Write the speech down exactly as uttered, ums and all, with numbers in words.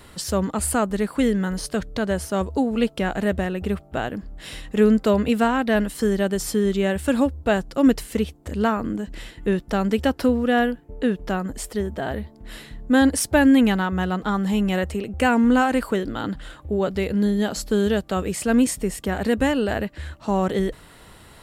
som Assad-regimen störtades av olika rebellgrupper. Runt om i världen firade syrier för hoppet om ett fritt land, utan diktatorer, utan strider. Men spänningarna mellan anhängare till gamla regimen och det nya styret av islamistiska rebeller har i